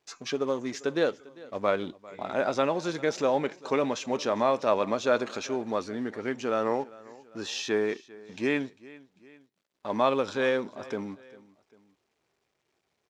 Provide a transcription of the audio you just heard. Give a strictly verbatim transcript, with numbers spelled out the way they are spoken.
בסופו של דבר זה יסתדר. אבל, אז אני לא רוצה להיכנס לעומק כל המשמעות שאמרת, אבל מה שהיה יותר חשוב, מאזינים יקרים שלנו, זה שגיל אמר לכם, אתם